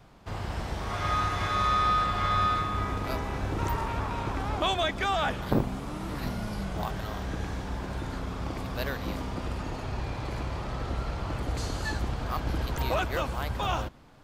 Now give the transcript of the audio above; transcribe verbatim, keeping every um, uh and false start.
Oh my God! Walking on. It's better than you. I'm thinking, what you're the fuck?